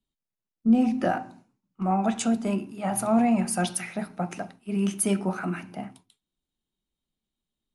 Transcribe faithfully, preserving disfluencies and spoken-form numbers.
Нэгд монголчуудыг язгуурын ёсоор захирах бодлого эргэлзээгүй хамаатай.